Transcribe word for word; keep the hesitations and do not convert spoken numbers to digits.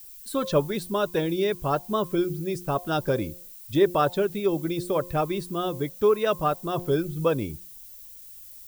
ઓગણીસો છવ્વીસમાં તેણીએ ફાતમા ફિલ્મ્સની સ્થાપના કરી, જે પાછળથી ઓગણીસો અઠ્ઠાવીસમાં વિક્ટોરિયા ફાતમા ફિલ્મ્સ બની.